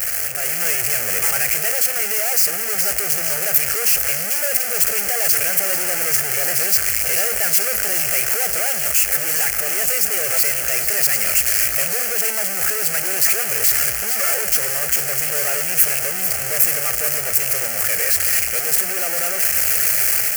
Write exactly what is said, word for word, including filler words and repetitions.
treinta y uno de diciembre. Para que te hagas una idea, según los datos demográficos, en mil novecientos treinta la esperanza de vida de los burgaleses era de tan solo treinta y cuatro años y en la actualidad es de ochenta y tres años. En Burgos hay más mujeres mayores que hombres, un ocho coma ocho por ciento de varones frente a un doce coma cuatro por ciento de mujeres. El estudio elaborado